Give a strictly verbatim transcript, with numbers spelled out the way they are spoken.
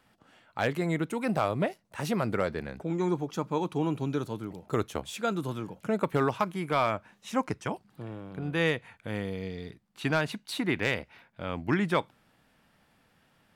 알갱이로 쪼갠 다음에 다시 만들어야 되는. 공정도 복잡하고 돈은 돈대로 더 들고. 그렇죠. 시간도 더 들고. 그러니까 별로 하기가 싫었겠죠. 음. 근데 에, 지난 십칠 일에 어, 물리적